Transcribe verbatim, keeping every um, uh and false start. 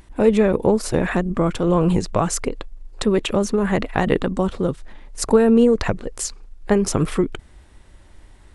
Hojo also had brought along his basket, to which Ozma had added a bottle of square meal tablets and some fruit.